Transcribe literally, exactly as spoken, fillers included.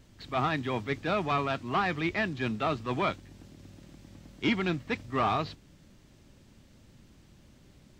behind your Victor while that lively engine does the work. Even in thick grass,